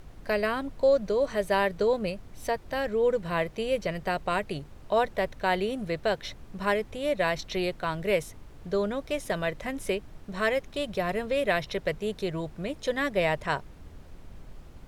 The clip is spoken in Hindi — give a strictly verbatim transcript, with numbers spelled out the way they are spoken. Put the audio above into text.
कलाम को दो हजार दो में सत्तारूढ़ भारतीय जनता पार्टी और तत्कालीन विपक्ष भारतीय राष्ट्रीय कांग्रेस, दोनों के समर्थन से भारत के ग्यारहवें राष्ट्रपति के रूप में चुना गया था।